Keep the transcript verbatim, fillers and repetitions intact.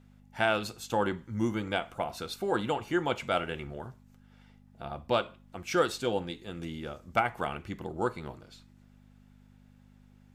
has started moving that process forward. You don't hear much about it anymore, uh, but I'm sure it's still in the in the uh, background, and people are working on this.